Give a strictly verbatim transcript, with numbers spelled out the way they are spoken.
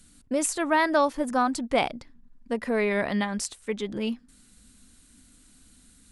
Mister Randolph has gone to bed, the courier announced frigidly.